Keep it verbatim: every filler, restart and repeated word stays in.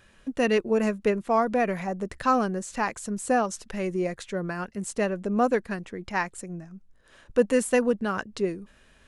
that it would have been far better had the colonists taxed themselves to pay the extra amount instead of the mother country taxing them, but this they would not do.